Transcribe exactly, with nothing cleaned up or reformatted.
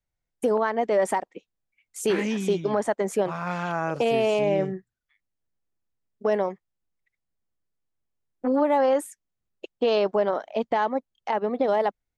Tengo ganas de besarte. Sí, así como Ay, esa tensión. parce, sí. Em, bueno, hubo una vez que, bueno, estábamos, habíamos llegado de la